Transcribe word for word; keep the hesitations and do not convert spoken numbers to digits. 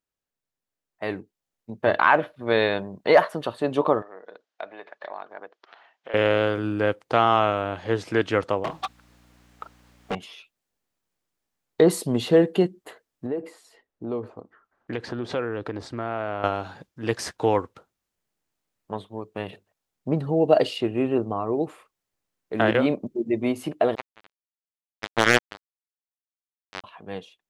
حلو. انت عارف آه، ايه احسن شخصية جوكر قابلتك او عجبتك؟ اللي بتاع هيث ليدجر طبعا. ماشي. اسم شركة ليكس لوثر. ليكس لوثر كان اسمها ليكس كورب. مظبوط ماشي. مين هو بقى الشرير المعروف اللي ايوه. بي... اللي بيسيب الغاز؟ صح ماشي.